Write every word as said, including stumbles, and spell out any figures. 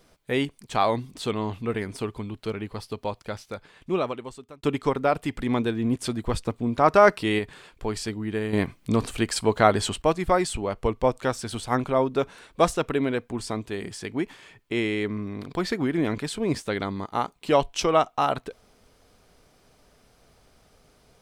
Ehi, hey, ciao, sono Lorenzo, il conduttore di questo podcast. Nulla, volevo soltanto ricordarti prima dell'inizio di questa puntata che puoi seguire Notflix vocale su Spotify, su Apple Podcast e su SoundCloud. Basta premere il pulsante segui e um, puoi seguirmi anche su Instagram a chiocciola art